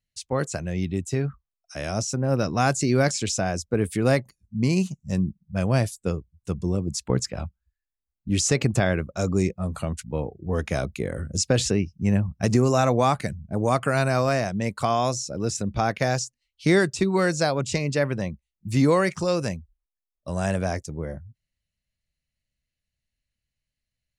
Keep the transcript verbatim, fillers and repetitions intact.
sports. I know you do too. I also know that lots of you exercise, but if you're like me and my wife, the, the beloved sports gal, you're sick and tired of ugly, uncomfortable workout gear, especially, you know, I do a lot of walking. I walk around L A. I make calls. I listen to podcasts. Here are two words that will change everything. Vuori Clothing, a line of activewear.